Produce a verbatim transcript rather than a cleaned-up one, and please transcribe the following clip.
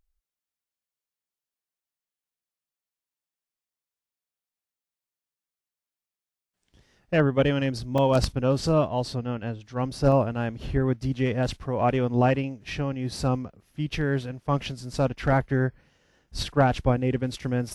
Hey everybody, my name is Mo Espinosa, also known as Drumcell, and I'm here with D J S Pro Audio and Lighting, showing you some features and functions inside of Traktor, scratched by Native Instruments